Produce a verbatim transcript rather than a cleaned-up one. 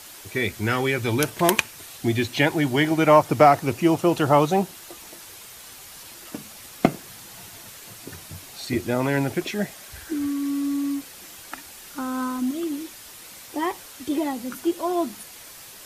Okay, now we have the lift pump. We just gently wiggled it off the back of the fuel filter housing. See it down there in the picture? Mm, uh, maybe. That, yeah, that's the old